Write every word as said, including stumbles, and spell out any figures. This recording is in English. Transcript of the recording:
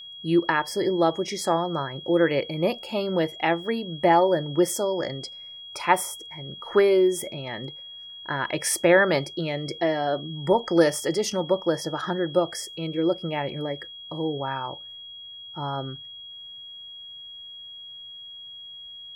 You absolutely loved what you saw online, ordered it, and it came with every bell and whistle and test and quiz and uh, experiment and a book list, additional book list of one hundred books, and you're looking at it and you're like, oh, wow. Um,